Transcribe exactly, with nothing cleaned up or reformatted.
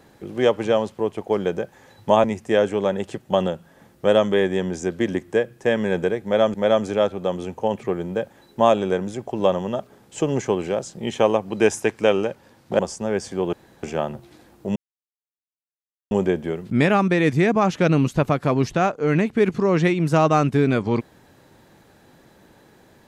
Bu yapacağımız protokolle de mahallenin ihtiyacı olan ekipmanı Meram Belediye'mizle birlikte temin ederek Meram, Meram Ziraat Odamızın kontrolünde mahallelerimizin kullanımına sunmuş olacağız. İnşallah bu desteklerle Meram'ına vesile olacağını umut ediyorum. Meram Belediye Başkanı Mustafa Kavuş da örnek bir proje imzalandığını vurguladı.